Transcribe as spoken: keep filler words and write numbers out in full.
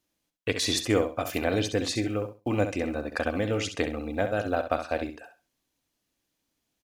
Existió a finales del siglo una tienda de caramelos denominada La Pajarita.